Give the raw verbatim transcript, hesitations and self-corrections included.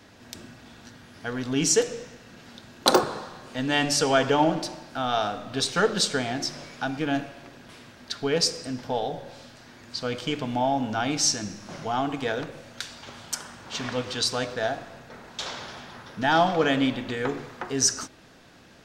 I release it, and then so I don't uh, disturb the strands, I'm going to twist and pull so I keep them all nice and wound together. Should look just like that. Now what I need to do is